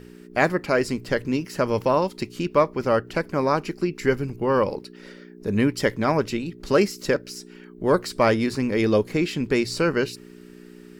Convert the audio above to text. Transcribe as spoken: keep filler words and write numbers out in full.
Advertising techniques have evolved to keep up with our technologically driven world. The new technology, Place Tips, works by using a location-based service